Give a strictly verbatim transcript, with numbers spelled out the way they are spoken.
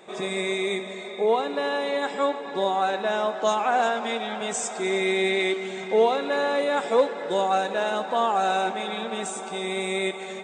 ولا يحض على طعام المسكين ولا يحض على طعام المسكين